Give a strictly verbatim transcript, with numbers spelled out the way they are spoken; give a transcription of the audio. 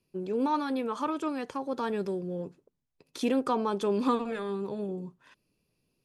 육만 원이면 하루 종일 타고 다녀도 뭐 기름값만 좀 하면 어.